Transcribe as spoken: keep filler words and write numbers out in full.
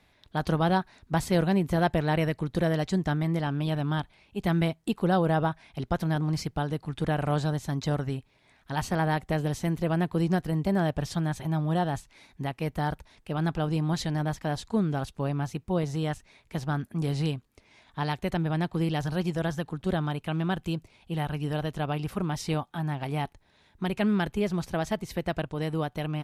La trobada va ser organitzada per l'àrea de cultura de l'Ajuntament de l'Ametlla de Mar i també hi col·laborava el Patronat Municipal de Cultura Rosa de Sant Jordi. A la sala d'actes del centre van acudir una trentena de persones enamorades d'aquest art que van aplaudir emocionades cadascun dels poemes i poesies que es van llegir. A l'acte també van acudir les regidores de Cultura Mari Carme Martí i la regidora de Treball i Formació Anna Gallat. Mari Carme Martí es mostrava satisfeta per poder dur a terme